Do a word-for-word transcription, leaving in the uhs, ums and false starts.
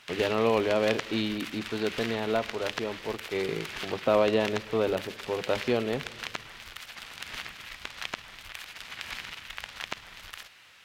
pues ya no lo volví a ver y, y pues yo tenía la apuración porque como estaba ya en esto de las exportaciones,